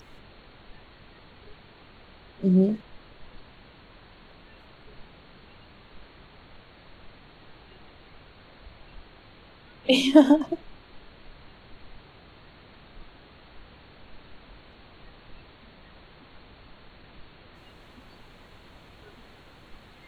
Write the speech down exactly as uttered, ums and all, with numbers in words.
Mhm. Ja.